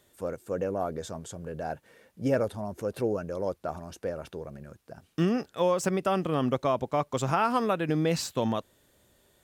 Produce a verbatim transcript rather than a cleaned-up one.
för, för det laget som, som det där ger åt honom förtroende och låter honom spela stora minuter. Mm, och sen mitt andra namn då, Kaapo Kakko, så här handlar det nu mest om att